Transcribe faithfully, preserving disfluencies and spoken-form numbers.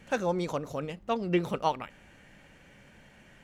ถ้าเกิดว่ามีขนขนเนี่ยต้องดึงขนออกหน่อย